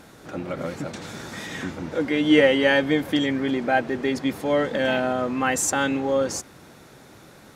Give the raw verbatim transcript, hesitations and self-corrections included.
dando la cabeza. Okay, yeah, yeah, I've been feeling really bad the days before. Uh, my son was